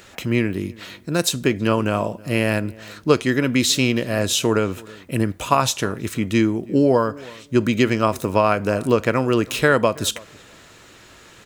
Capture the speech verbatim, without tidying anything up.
community. And that's a big no-no. And look, you're going to be seen as sort of an imposter if you do, or you'll be giving off the vibe that, look, I don't really care about this